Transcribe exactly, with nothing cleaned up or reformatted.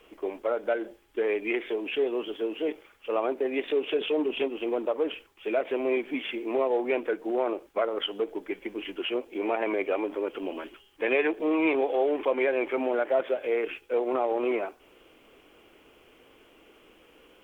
y comprar, dar eh, diez C U C, doce C U C, solamente diez C U C son doscientos cincuenta pesos. Se le hace muy difícil, muy agobiante al cubano para resolver cualquier tipo de situación y más en medicamentos en estos momentos. Tener un hijo o un familiar enfermo en la casa es, es una agonía.